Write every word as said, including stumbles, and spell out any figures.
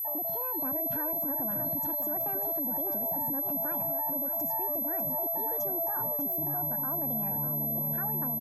The Kidab battery-powered smoke alarm protects your family from the dangers of smoke and fire. With its discreet design, it's easy to install and suitable for all living areas. It's powered by a